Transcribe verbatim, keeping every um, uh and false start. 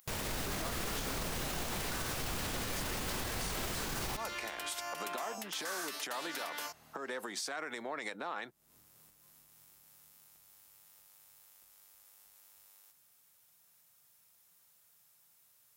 Podcast of The Garden Show with Charlie Dobbin. Heard every Saturday morning at nine.